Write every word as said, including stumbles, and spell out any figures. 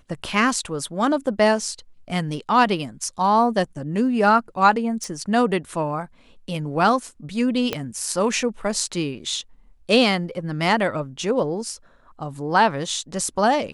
The cast was one of the best, and the audience all that the New York audience is noted for in wealth, beauty, and social prestige, and in the matter of jewels, of lavish display.